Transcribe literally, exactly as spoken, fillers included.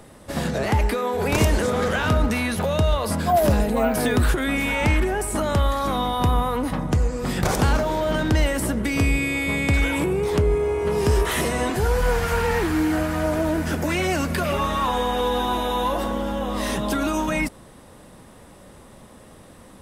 Echoing around these walls, fighting to create a song. I don't wanna miss a beat. And on we'll go through the ways.